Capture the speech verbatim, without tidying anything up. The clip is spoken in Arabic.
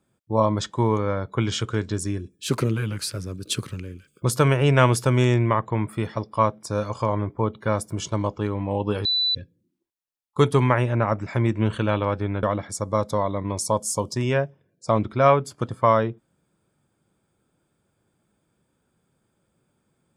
ومشكور كل الشكر الجزيل. شكرا لك أستاذ عبد، شكرا لك. مستمعينا مستمرين معكم في حلقات أخرى من بودكاست مش نمطي ومواضيع جديدة. كنتم معي أنا عبد الحميد من خلال راديو الندى على حساباته على المنصات الصوتية ساوند كلاود، سبوتيفاي.